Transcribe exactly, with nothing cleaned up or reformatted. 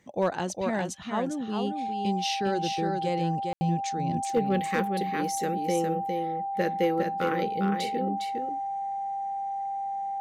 Or as or parents, as parents, how do we, how do we ensure, ensure that they're getting, they're getting nutrients? It would have, it would to, have be something, something that they would, that buy, they would buy into. into.